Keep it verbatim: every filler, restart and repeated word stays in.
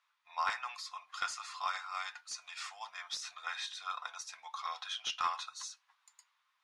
Meinungs- und Pressefreiheit sind die vornehmsten Rechte eines demokratischen Staates.